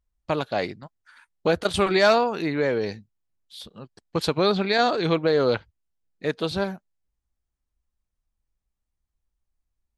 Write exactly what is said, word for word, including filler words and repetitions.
para la calle, ¿no? Puede estar soleado y llueve. So- Pues se puede soleado y vuelve a llover. Entonces,